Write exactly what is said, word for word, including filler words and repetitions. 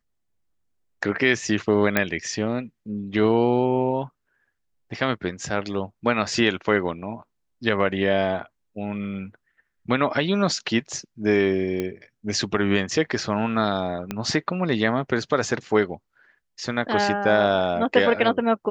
Creo que sí fue buena elección. Yo, déjame pensarlo. Bueno, sí, el fuego, ¿no? Llevaría un... Bueno, hay unos kits de, de supervivencia que son una, no sé cómo le llaman, pero es para hacer fuego. Es una Ah, cosita no sé que, por qué no ah, se me